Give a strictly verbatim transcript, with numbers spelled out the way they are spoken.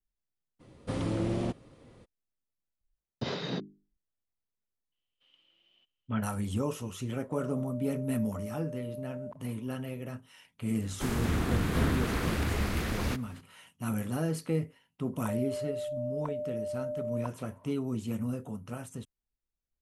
Maravilloso, sí recuerdo muy bien Memorial de Isla, de Isla Negra, que es sus compendios, colección de poemas. La verdad es que tu país es muy interesante, muy atractivo y lleno de contrastes.